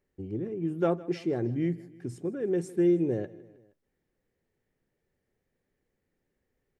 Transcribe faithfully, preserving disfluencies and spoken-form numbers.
ilgili. yüzde altmışı yani büyük kısmı da mesleğinle